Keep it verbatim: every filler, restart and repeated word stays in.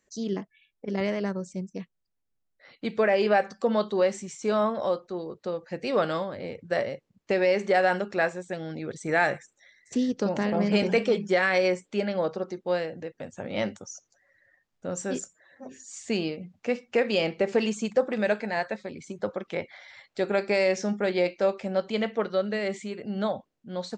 tranquila del área de la docencia. Y por ahí va como tu decisión o tu, tu objetivo, ¿no? Eh, de, te ves ya dando clases en universidades. Sí, totalmente. Con, con gente que ya es, tienen otro tipo de, de pensamientos. Entonces, sí, sí qué, qué bien. Te felicito, primero que nada te felicito porque yo creo que es un proyecto que no tiene por dónde decir no, no se